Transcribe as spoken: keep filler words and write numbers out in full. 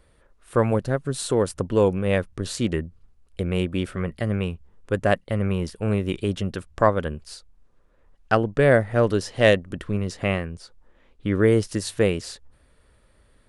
From whatever source the blow may have proceeded, it may be from an enemy, but that enemy is only the agent of Providence. Albert held his head between his hands. He raised his face.